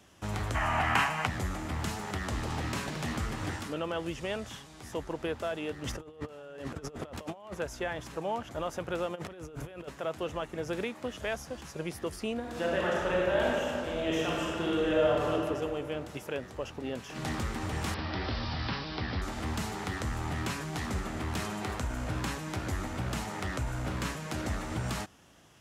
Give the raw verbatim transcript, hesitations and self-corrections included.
O meu nome é Luís Mendes, sou proprietário e administrador da empresa Tratomós, S A em Estremoz. A nossa empresa é uma empresa de venda de tratores, máquinas agrícolas, peças, serviço de oficina. Já tem mais de quarenta anos e achamos que é a altura de fazer um evento diferente para os clientes.